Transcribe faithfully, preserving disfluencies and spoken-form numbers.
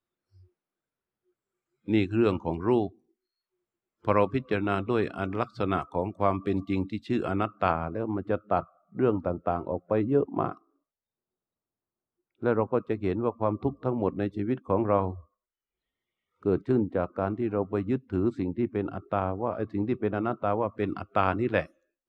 นี่เรื่องของรูปพอเราพิจารณาด้วยลักษณะของความเป็นจริงที่ชื่ออนัตตาแล้วมันจะตัดเรื่องต่างๆออกไปเยอะมากและเราก็จะเห็นว่าความทุกข์ทั้งหมดในชีวิตของเราเกิดขึ้นจากการที่เราไปยึดถือสิ่งที่เป็นอัตตาว่าไอ้สิ่งที่เป็นอนัตตาว่าเป็นอัตตานี่แหละ